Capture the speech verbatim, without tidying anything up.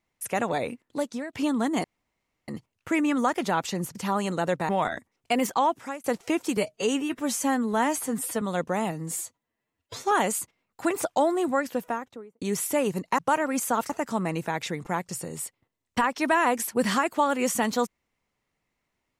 getaway, like European linen, premium luggage options, Italian leather bag, more. And is all priced at fifty to eighty percent less than similar brands. Plus, Quince only works with factories that use safe and buttery soft ethical manufacturing practices. Pack your bags with high-quality essentials